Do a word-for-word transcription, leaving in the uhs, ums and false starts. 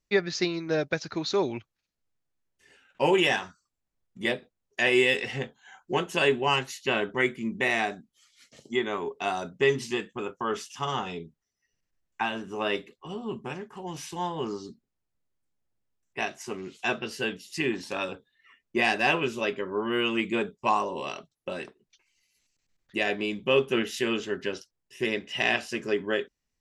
you ever seen uh, Better Call Saul? Oh yeah, yep. I uh, once I watched uh, Breaking Bad, you know, uh, binged it for the first time. I was like, oh, Better Call Saul has got some episodes too. So yeah, that was like a really good follow-up. But yeah, I mean, both those shows are just fantastically written.